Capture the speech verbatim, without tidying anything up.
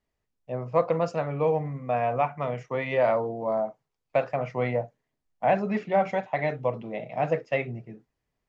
يعني بفكر مثلا أعمل لهم آه، لحمة مشوية أو آه، فرخة مشوية. عايز أضيف ليها شوية حاجات برضو، يعني عايزك تساعدني كده.